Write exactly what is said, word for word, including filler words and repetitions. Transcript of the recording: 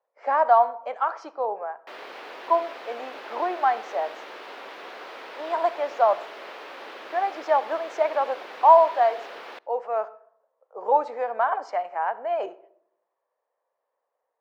Ga dan in actie komen. Kom in die groeimindset. Heerlijk is dat. Gun het jezelf. Wil niet zeggen dat het altijd over roze geur en maneschijn gaat. Nee.